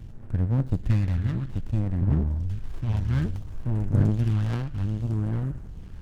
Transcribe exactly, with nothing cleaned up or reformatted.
그리고 디테일에는 디테일에는 맵을 만들어야 만들어야